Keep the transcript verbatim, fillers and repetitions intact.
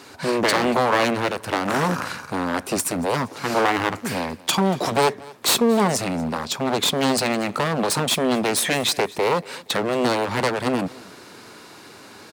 네. 정거 라인하르트라는 어, 아티스트인데요. 정거 라인하르트. 네, 천구백십 년생입니다. 천구백십 년생이니까 뭐 삼십 년대 수행시대 때 젊은 나이에 활약을 했는데